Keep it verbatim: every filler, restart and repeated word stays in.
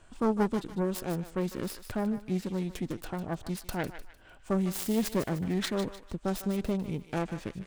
For robot words and phrases come easily to the tongue of this type, for he sees the unusual, the fascinating in everything.